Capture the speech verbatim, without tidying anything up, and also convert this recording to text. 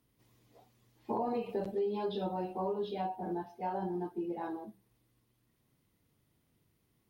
Fou amic de Plini el Jove i fou elogiat per Marcial en un epigrama.